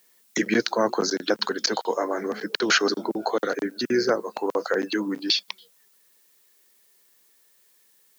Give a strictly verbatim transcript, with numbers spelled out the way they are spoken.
ibyo twakoze byatweretse ko abantu bafite ubushobozi bwo gukora ibyiza bakubaka igihugu gishya